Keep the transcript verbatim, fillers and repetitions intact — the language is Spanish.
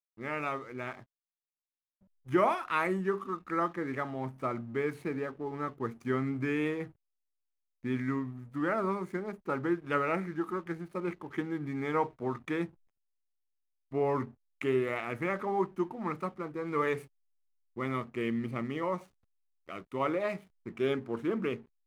Mira, la, la- Yo ahí yo creo, creo que digamos, tal vez sería cu- una cuestión de, si lu- tuviera dos opciones, tal vez, la verdad es que yo creo que se está escogiendo el dinero. ¿Por qué? Porque al fin y al cabo tú como lo estás planteando es, bueno, que mis amigos actuales se queden por siempre.